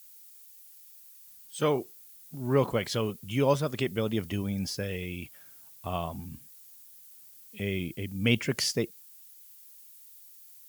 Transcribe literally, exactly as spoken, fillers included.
So, real quick, so do you also have the capability of doing, say, um, a a matrix state?